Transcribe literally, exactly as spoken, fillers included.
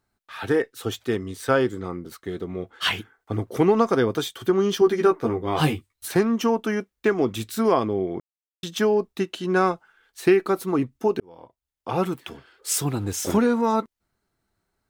晴れ、そしてミサイルなんですけれども、はい、あのこの中で私とても印象的だったのが、はい、戦場といっても実はあの日常的な生活も一方ではあると。そうなんです。これは